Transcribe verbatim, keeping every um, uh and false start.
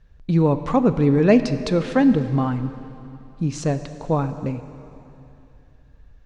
"You are probably related to a friend of mine," he said quietly.